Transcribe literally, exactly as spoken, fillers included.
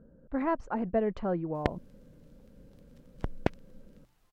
Perhaps I had better tell you all.